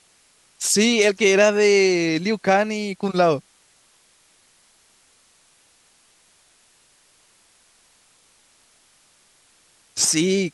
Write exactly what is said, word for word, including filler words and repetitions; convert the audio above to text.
Sí, el que era de Liu Kang y Kung Lao. Sí,